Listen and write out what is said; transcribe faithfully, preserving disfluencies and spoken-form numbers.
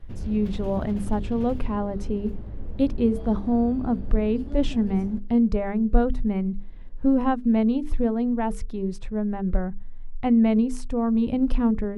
As usual in such a locality, it is the home of brave fishermen and daring boatmen who have many thrilling rescues to remember and many stormy encounters